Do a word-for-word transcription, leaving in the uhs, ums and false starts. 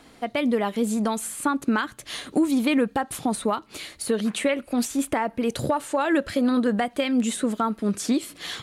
s'appelle de la résidence Sainte-Marthe où vivait le pape François. Ce rituel consiste à appeler trois fois le prénom de baptême du souverain pontife.